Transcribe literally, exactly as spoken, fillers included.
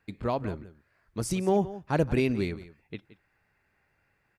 Big problem. Massimo had a brainwave. It